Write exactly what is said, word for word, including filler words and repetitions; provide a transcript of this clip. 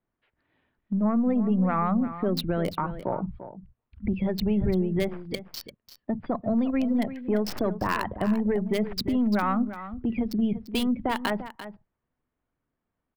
Normally being wrong feels really awful because we resist it. That's the only reason it feels so bad. And we resist being wrong because we think that us